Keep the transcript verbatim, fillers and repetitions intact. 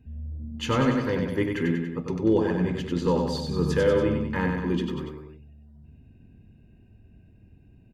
China claimed victory, but the war had mixed results militarily and politically.